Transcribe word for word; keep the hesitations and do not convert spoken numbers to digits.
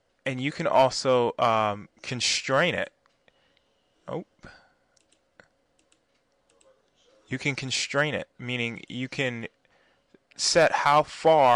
And you can also um, constrain it. Oh. You can constrain it, meaning you can set how far